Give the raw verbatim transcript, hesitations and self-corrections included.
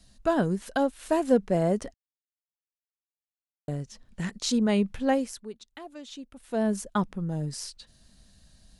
both a feather bed that she may place whichever she prefers uppermost.